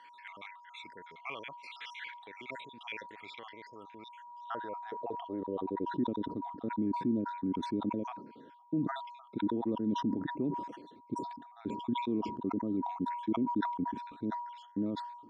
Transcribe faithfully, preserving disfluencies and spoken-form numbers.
supermercado, que tiene la precisión de eso de medicina, universidad un que luego hablaremos un poquito de los problemas de construcción y de construcción